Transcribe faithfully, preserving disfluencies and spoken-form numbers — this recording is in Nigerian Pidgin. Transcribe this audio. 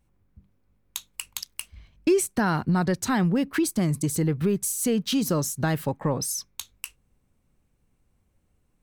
Easter na the time wey Christians dey celebrate say Jesus die for cross.